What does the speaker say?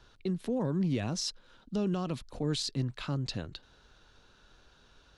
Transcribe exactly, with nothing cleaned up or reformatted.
In form, yes, though not, of course, in content.